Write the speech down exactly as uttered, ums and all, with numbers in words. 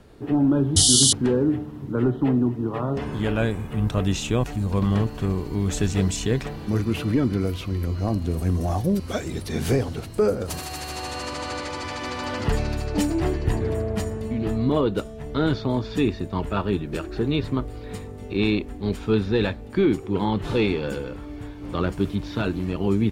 Il y a là une tradition qui remonte au seizième siècle. Moi, je me souviens de la leçon inaugurale de Raymond Aron. Bah, il était vert de peur. Une mode insensée s'est emparée du bergsonisme et on faisait la queue pour entrer euh, dans la petite salle numéro huit.